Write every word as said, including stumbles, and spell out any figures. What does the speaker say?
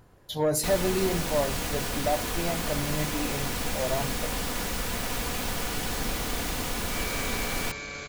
He was heavily involved with the Latvian community in Toronto.